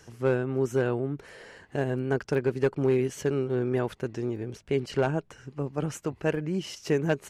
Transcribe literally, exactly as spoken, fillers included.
w muzeum, na którego widok mój syn miał wtedy, nie wiem, z pięć lat. Po prostu perliście na